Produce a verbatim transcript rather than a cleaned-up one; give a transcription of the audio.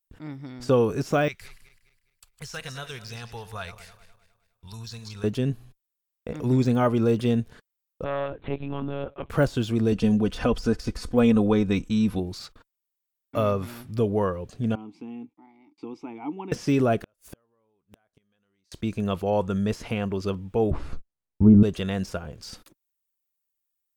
Mm-hmm. So it's like it's like another example of like losing religion, mm-hmm. losing our religion, uh, taking on the oppressor's religion, which helps us explain away the evils of mm-hmm. the world. You know what I'm saying? Right. So it's like I want to see like a thorough documentary speaking of all the mishandles of both religion and science.